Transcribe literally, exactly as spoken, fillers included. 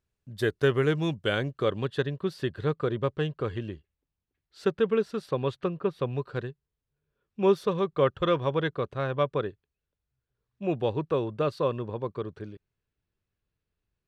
ଯେତେବେଳେ ମୁଁ ବ୍ୟାଙ୍କ କର୍ମଚାରୀଙ୍କୁ ଶୀଘ୍ର କରିବା ପାଇଁ କହିଲି, ସେତେବେଳେ ସେ ସମସ୍ତଙ୍କ ସମ୍ମୁଖରେ ମୋ ସହ କଠୋର ଭାବରେ କଥା ହେବା ପରେ ମୁଁ ବହୁତ ଉଦାସ ଅନୁଭବ କରୁଥିଲି।